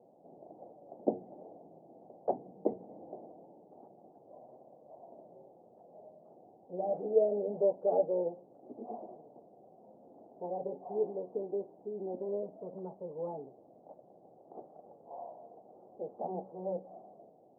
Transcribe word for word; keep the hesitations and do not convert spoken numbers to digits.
La habían invocado para decirles el destino de esos naceguales. Esta mujer